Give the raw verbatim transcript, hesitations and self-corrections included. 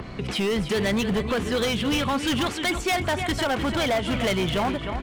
Tueuse donne à Nick de quoi se réjouir en ce jour spécial parce que sur la photo elle ajoute la légende